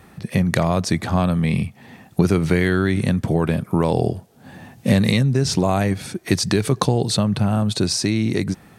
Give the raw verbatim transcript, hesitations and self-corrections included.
in God's economy with a very important role. And in this life, it's difficult sometimes to see exactly